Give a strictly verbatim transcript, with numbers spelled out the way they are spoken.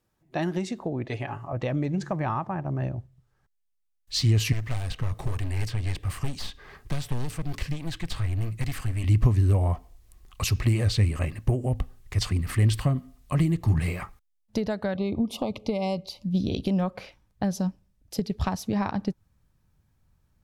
Der er en risiko i det her, og det er mennesker, vi arbejder med jo. Siger sygeplejerske og koordinator Jesper Friis, der har stået for den kliniske træning af de frivillige på Hvidovre, og supplerer sig Irene Borup, Katrine Flensstrøm og Lene Guldhager. Det, der gør det utrygt, det er, at vi ikke er nok altså, til det pres, vi har. Det